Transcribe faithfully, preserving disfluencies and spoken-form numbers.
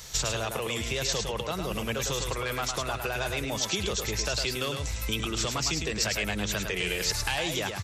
de la provincia soportando numerosos problemas con la plaga de mosquitos, que está siendo incluso más intensa que en años anteriores. A ella